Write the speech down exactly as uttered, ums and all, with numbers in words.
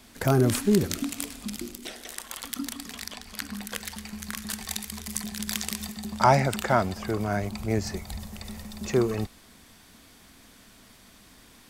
kind of freedom. I have come through my music to